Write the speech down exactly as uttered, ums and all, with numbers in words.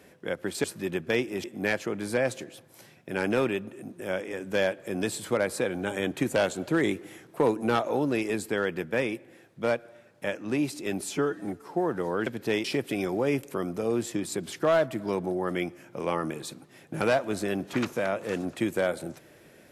uh, persist the debate is natural disasters. And I noted uh, that, and this is what I said in, in two thousand three, quote, not only is there a debate, but at least in certain corridors, shifting away from those who subscribe to global warming alarmism. Now, that was in two thousand.